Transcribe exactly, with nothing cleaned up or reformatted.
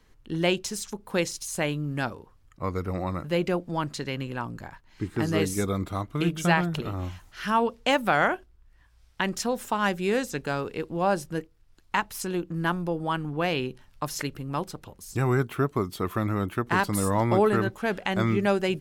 latest request saying no. Oh, they don't want it. They don't want it any longer. Because and they get on top of exactly. each other? Exactly. Oh. However, until five years ago, it was the absolute number one way of sleeping multiples. Yeah, we had triplets. A friend who had triplets, Abs- and they were all in the all crib. All in the crib. And, and, you know, they